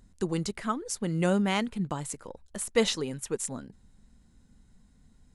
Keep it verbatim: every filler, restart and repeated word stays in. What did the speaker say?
The winter comes when no man can bicycle, especially in Switzerland.